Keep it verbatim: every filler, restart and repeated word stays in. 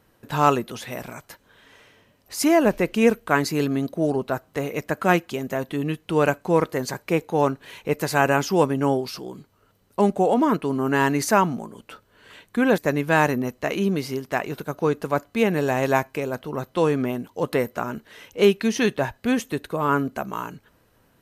hallitusherrat, siellä te kirkkain silmin kuulutatte, että kaikkien täytyy nyt tuoda kortensa kekoon, että saadaan Suomi nousuun. Onko oman tunnon ääni sammunut? Kyllästäni väärin, että ihmisiltä, jotka koittavat pienellä eläkkeellä tulla toimeen, otetaan. Ei kysytä, pystytkö antamaan.